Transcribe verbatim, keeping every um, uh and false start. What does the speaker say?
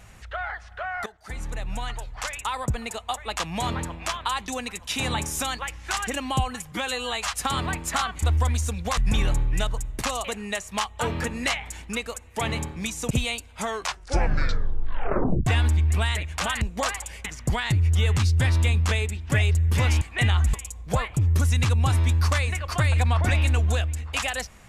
Go crazy for that money. I rub a nigga up like a mummy. I do a nigga kid like son. Hit him all in his belly like Tommy. Tommy, stuff from me some work, need another plug, but that's my old connect. Nigga fronted me so he ain't heard from me. Diamonds be blinding, mine work, it's grimy. Yeah, we stretch gang, baby, baby, push and I work. Pussy nigga must be crazy, crazy. Got my blick in the whip, it got a